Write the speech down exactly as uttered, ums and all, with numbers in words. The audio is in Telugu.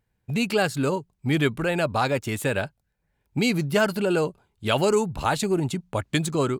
మీ క్లాసులో మీరెప్పుడైనా బాగా చేశారా? మీ విద్యార్థులలో ఎవరూ భాష గురించి పట్టించుకోరు.